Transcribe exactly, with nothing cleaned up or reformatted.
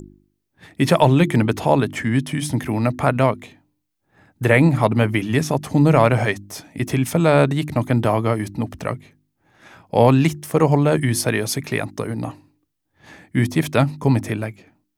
Ikke alle kunne betale tjue tusen kroner per dag. Dreng hadde med vilje satt honoraret høyt, i tilfelle det gikk noen dager uten oppdrag. Og litt for å holde useriøse klienter unna. Utgifter kom i tillegg.